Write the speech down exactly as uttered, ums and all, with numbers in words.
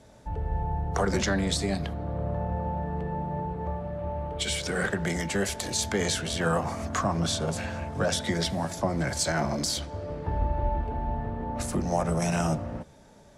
Part of the journey is the end. Just for the record, being adrift in space with zero promise of rescue is more fun than it sounds. Food and water ran out.